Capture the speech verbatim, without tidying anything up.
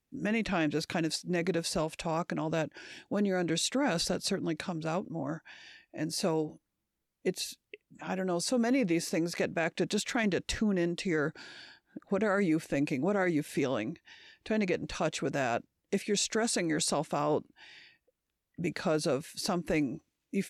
many times as kind of negative self-talk and all that. When you're under stress, that certainly comes out more. And so it's, I don't know, so many of these things get back to just trying to tune into your, what are you thinking? What are you feeling? Trying to get in touch with that. If you're stressing yourself out because of something, you,